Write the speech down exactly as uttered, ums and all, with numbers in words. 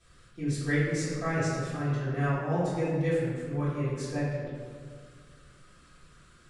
He was greatly surprised to find her now altogether different from what he had expected.